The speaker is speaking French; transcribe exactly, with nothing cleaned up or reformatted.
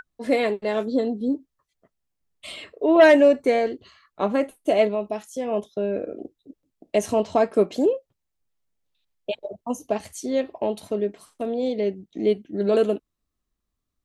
Ouais, un Airbnb ou un hôtel. En fait, elles vont partir entre... Elles seront trois copines. Elles vont se partir entre le premier et les, les-